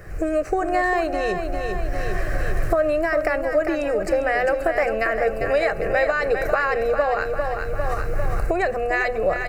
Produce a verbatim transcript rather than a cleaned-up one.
มึงพูดง่ายดิตอนนี้งานการกูก็ดีอยู่ใช่ไหมแล้วก็แต่งงานไปกูไม่อยากเป็นแม่บ้านอยู่บ้านนี้เปล่าอ่ะกูอยากทำงานอยู่อ่ะ